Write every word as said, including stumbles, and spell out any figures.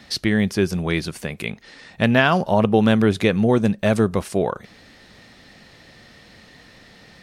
experiences and ways of thinking. And now, Audible members get more than ever before.